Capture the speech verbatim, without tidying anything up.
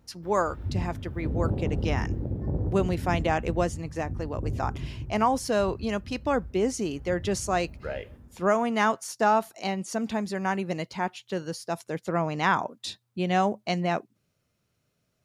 work to have to rework it again when we find out it wasn't exactly what we thought. And also, you know, people are busy. They're just like right. throwing out stuff, and sometimes they're not even attached to the stuff they're throwing out, you know, and that